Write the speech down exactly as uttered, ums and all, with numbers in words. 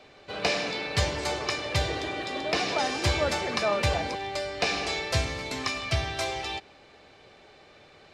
പണി കൊടുത്തിട്ടുണ്ടോ?